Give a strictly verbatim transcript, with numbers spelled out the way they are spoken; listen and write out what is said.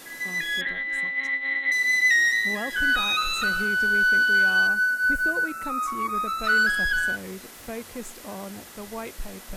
after Brexit. Welcome back to Who Do We Think We Are? We thought we'd come to you with a bonus episode focused on the white paper